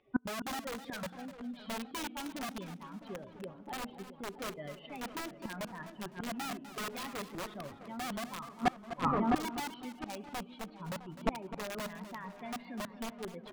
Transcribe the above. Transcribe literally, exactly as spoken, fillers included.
摩天会上分析师对方重点打者有二十四岁的帅哥强打击之力，国家队国手江怡宝，杨分析师在四支场比赛都拿下三胜七负的成